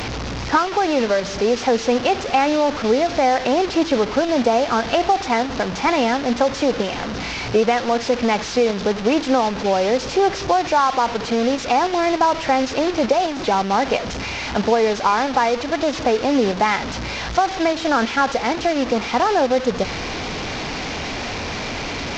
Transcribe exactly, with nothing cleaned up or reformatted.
Concord University is hosting its annual Career Fair and Teacher Recruitment Day on April tenth from ten a m until two p m The event looks to connect students with regional employers to explore job opportunities and learn about trends in today's job market. Employers are invited to participate in the event. For information on how to enter, you can head on over to